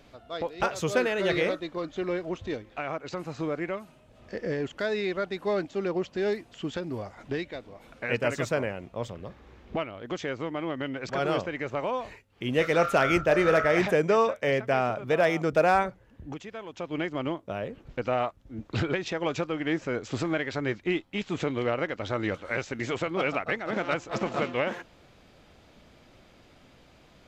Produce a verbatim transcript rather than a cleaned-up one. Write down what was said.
Ah, zuzenean Iñaki. Irratiko entzule guztioi. Esan zazu berriro. Euskadi Irratiko entzule guztioi zuzendua, dedikatua. Eta zuzenean, oso, no? Bueno, ikusi ez du, Manu, hemen eskatu besterik ez dago. Iñaki Elortza agintari berak agintzen du, eta bera agindutara... Gutxitan lotxatu nahiz, Manu. Bai. Eta lehixiako lotxatu egin nahiz, zuzendarek esan dit, i, i zuzendu behar dek, eta esan diot. Ez, ni zuzendu, ez da, venga, venga, eta ez, ez da zuzendu, eh?